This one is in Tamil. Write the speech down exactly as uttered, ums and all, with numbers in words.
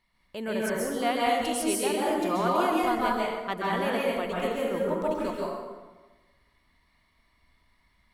என்னோட ஸ்கூல்ல டீச்சர்ஸ் எல்லாரும் ஜாலியா இருப்பாங்க. அதனால எனக்கு படிக்கிறது ரொம்ப பிடிக்கும்.